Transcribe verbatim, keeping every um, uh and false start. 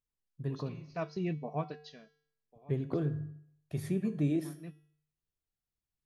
उसके बिल्कुल। हिसाब से ये बहुत अच्छा है, बहुत बिल्कुल। अच्छा है। किसी भी तो देश, मान ले।